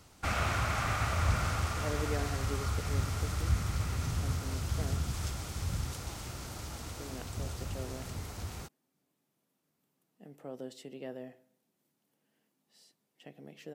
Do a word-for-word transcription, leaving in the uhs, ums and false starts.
I have a video on how to do this with three fifty. Something like that. Bring that full stitch over. And purl those two together. Check and make sure that